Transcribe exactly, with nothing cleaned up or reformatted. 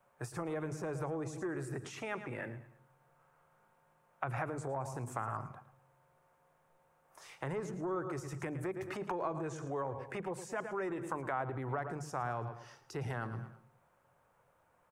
As Tony Evans says, the Holy Spirit is the champion of heaven's lost and found. And his work is to convict people of this world, people separated from God, to be reconciled to him.